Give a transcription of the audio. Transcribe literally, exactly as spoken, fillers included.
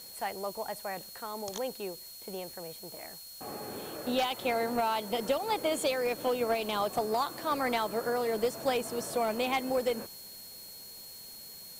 site, local S Y R dot com, will link you to the information there. Yeah, Karen, Rod, don't let this area fool you right now. It's a lot calmer now, but earlier this place was stormed. They had more than